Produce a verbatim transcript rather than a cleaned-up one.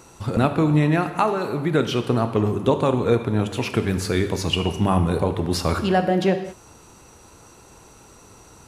napełnienia, ale widać, że ten apel dotarł, ponieważ troszkę więcej pasażerów mamy w autobusach. Ile będzie